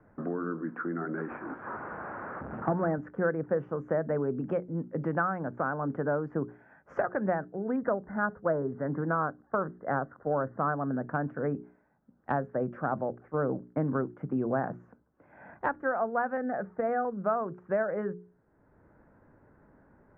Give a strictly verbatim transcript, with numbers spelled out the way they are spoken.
border between our nations. Homeland Security officials said they would be getting, denying asylum to those who circumvent legal pathways and do not first ask for asylum in the country as they travel through en route to the U S After eleven failed votes, there is